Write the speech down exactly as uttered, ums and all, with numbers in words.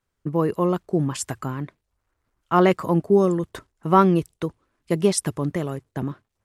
Voi olla kummastakaan. Alec on kuollut, vangittu ja Gestapon teloittama.